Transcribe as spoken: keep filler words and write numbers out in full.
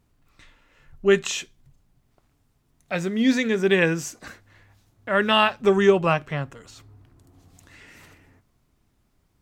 which, as amusing as it is, are not the real Black Panthers.